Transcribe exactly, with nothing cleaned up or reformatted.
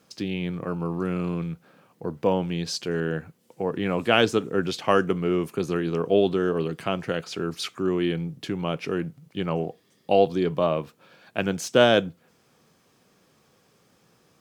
or Maroon or Bouwmeester, or, you know, guys that are just hard to move because they're either older or their contracts are screwy and too much, or, you know, all of the above. And instead,